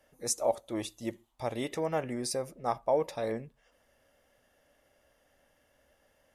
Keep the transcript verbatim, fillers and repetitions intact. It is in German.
ist auch durch die Pareto-Analyse nach Bauteilen